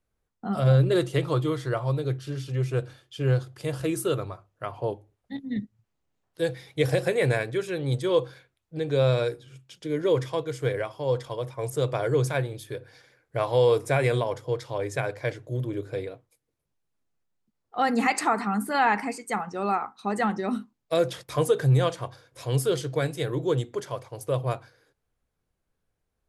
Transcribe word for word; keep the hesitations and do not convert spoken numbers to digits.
嗯呃，那个甜口就是，然后那个芝士就是是偏黑色的嘛，然后嗯对，也很很简单，就是你就那个这个肉焯个水，然后炒个糖色，把肉下进去，然后加点老抽炒一下，开始咕嘟就可以了。哦，你还炒糖色啊？开始讲究了，好讲究。呃，糖色肯定要炒，糖色是关键，如果你不炒糖色的话，